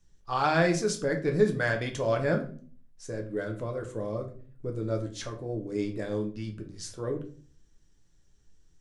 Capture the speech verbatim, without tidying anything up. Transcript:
I suspect that his mammy taught him, said Grandfather Frog, with another chuckle way down deep in his throat.